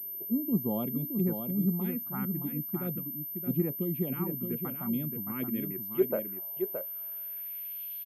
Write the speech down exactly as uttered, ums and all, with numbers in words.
um dos órgãos um dos que responde órgãos mais que rápido mais o cidadão. O, cidadão. o diretor-geral do departamento, Wagner Mesquita, Mesquita